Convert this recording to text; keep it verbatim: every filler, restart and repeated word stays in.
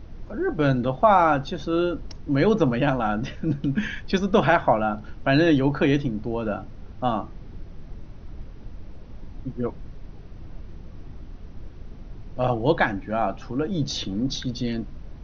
日本的话其实没有怎么样啦，其实都还好啦，反正游客也挺多的啊。有啊，我感觉啊，除了疫情期间。